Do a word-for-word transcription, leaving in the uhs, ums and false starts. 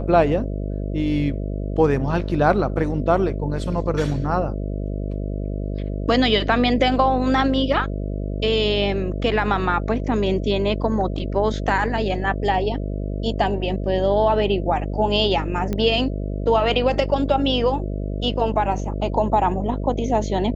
playa y podemos alquilarla, preguntarle, con eso no perdemos nada. Bueno, yo también tengo una amiga em, que la mamá pues también tiene como tipo hostal allá en la playa y también puedo averiguar con ella. Más bien, tú averíguate con tu amigo y compara- eh, comparamos las cotizaciones